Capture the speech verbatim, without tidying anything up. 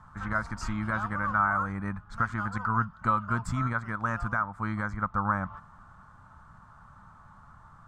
As you guys can see, you guys are getting annihilated, especially if it's a good, good team. You guys are getting landed with that before you guys get up the ramp.